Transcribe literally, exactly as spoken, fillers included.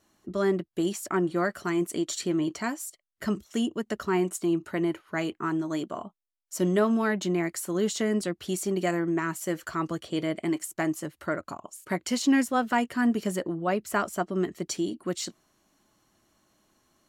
blend based on your client's H T M A test, complete with the client's name printed right on the label. So no more generic solutions or piecing together massive, complicated, and expensive protocols. Practitioners love Vicon because it wipes out supplement fatigue, which